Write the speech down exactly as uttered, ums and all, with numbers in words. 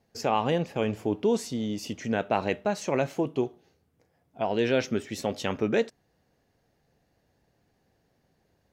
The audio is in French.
Ça sert à rien de faire une photo si, si tu n'apparais pas sur la photo. Alors déjà, je me suis senti un peu bête.